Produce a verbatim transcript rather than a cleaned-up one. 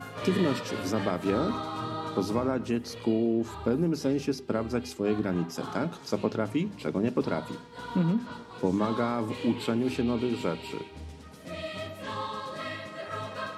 Aktywność w zabawie pozwala dziecku w pewnym sensie sprawdzać swoje granice, tak? Co potrafi, czego nie potrafi. Mhm. Pomaga w uczeniu się nowych rzeczy.